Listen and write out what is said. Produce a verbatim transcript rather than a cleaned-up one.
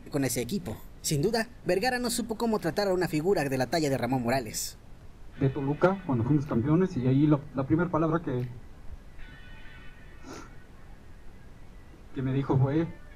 con ese equipo. Sin duda, Vergara no supo cómo tratar a una figura de la talla de Ramón Morales. De Toluca, cuando fuimos campeones, y ahí lo, la primera palabra que, que me dijo fue: